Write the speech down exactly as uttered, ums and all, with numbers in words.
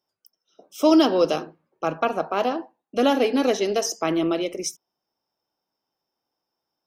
Fou neboda, per part de pare, de la reina regent d'Espanya Maria Cristina.